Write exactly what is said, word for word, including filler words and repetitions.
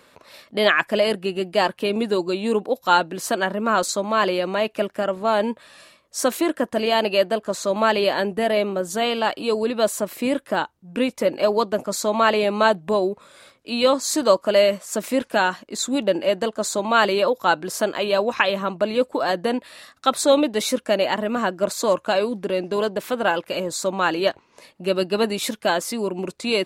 dhinaca kale ergeyga gaarka ee midowga Yurub u qaabilsan arrimaha Soomaaliya Michael Caravan safiirka Talyaaniga ee dalka Soomaaliya Andre Mazzella iyo waliba safiirka Britain ee wadanka Soomaaliya Matt Bow iyo sidoo kale safiirka Sweden ee dalka Soomaaliya u qaabilsan ayaa waxa ay hambalyo ku aadan qabsoomida shirkan ee arrimaha garsoorka ay u direen dawladda federaalka ee Soomaaliya gabagabadii shirkaasi warmurtiyeed